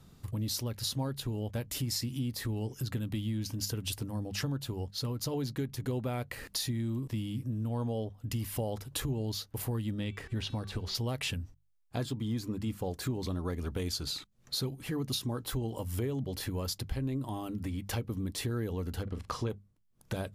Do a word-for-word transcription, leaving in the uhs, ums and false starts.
When you select a Smart Tool, that T C E tool is going to be used instead of just a normal trimmer tool. So it's always good to go back to the normal default tools before you make your Smart Tool selection, as you'll be using the default tools on a regular basis. So here with the Smart Tool available to us, depending on the type of material or the type of clip that